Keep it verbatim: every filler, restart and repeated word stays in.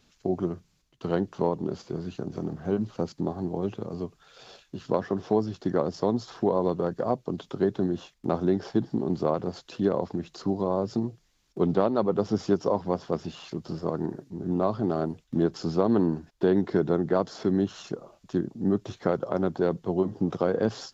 Vogel bedrängt worden ist, der sich an seinem Helm festmachen wollte. Also ich war schon vorsichtiger als sonst, fuhr aber bergab und drehte mich nach links hinten und sah das Tier auf mich zurasen. Und dann, aber das ist jetzt auch was, was ich sozusagen im Nachhinein mir zusammen denke, dann gab es für mich die Möglichkeit, einer der berühmten drei Fs